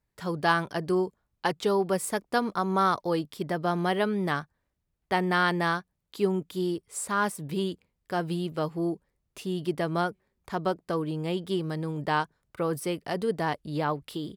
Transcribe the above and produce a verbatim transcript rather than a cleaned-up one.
ꯊꯧꯗꯥꯡ ꯑꯗꯨ ꯑꯆꯧꯕ ꯁꯛꯇꯝ ꯑꯃ ꯑꯣꯏꯈꯤꯗꯕ ꯃꯔꯝꯅ ꯇꯟꯅꯥꯅ ꯀ꯭ꯌꯨꯡꯀꯤ ꯁꯥꯁ ꯚꯤ ꯀꯚꯤ ꯕꯍꯨ ꯊꯤꯒꯤꯗꯃꯛ ꯊꯕꯛ ꯇꯧꯔꯤꯉꯩꯒꯤ ꯃꯅꯨꯡꯗ ꯄ꯭ꯔꯣꯖꯦꯛꯠ ꯑꯗꯨꯗ ꯌꯥꯎꯈꯤ꯫